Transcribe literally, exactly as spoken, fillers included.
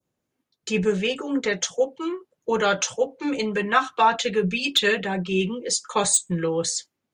Die Bewegung der Truppen oder Truppen in benachbarte Gebiete dagegen ist kostenlos.